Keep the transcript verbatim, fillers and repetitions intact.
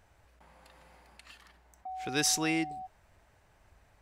For this lead,